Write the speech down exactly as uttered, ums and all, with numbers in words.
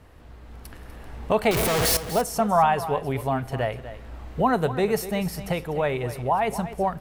Okay, folks, let's summarize what we've learned today. One of the biggest things to take away is why it's important